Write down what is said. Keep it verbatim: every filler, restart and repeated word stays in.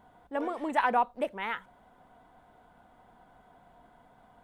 แล้วมึงมึงจะ adopt เด็กไหมอะ